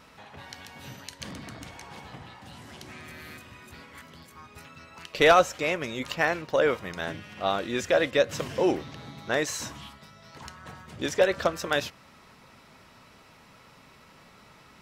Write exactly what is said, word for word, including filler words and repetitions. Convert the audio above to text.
Chaos Gaming, you can play with me, man. Uh, you just gotta get some. Oh, nice. You just gotta come to my.